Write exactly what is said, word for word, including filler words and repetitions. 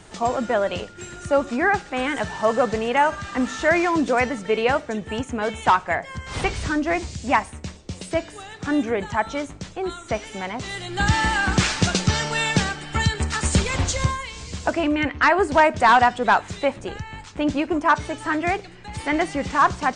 ability. So if you're a fan of Jogo Bonito, I'm sure you'll enjoy this video from Beast Mode Soccer. six hundred, yes, six hundred touches in six minutes. Okay man, I was wiped out after about fifty. Think you can top six hundred? Send us your top touches.